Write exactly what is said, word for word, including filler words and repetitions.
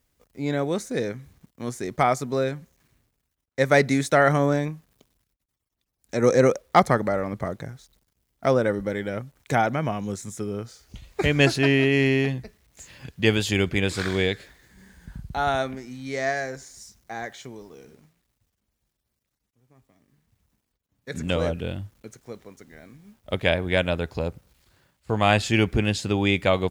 You know, we'll see. We'll see. Possibly. If I do start hoeing, it'll it'll I'll talk about it on the podcast. I'll let everybody know. God, my mom listens to this. Hey, Missy. Do you have a pseudo penis of the week? Um, yes, actually. Where's my phone? It's a no clip. idea. It's a clip once again. Okay, we got another clip. For my pseudo penis of the week, I'll go